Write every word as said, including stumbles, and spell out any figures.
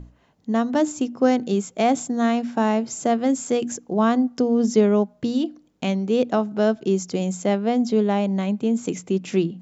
Number sequence is S nine five seven six one two zero P and date of birth is twenty seven July nineteen sixty three.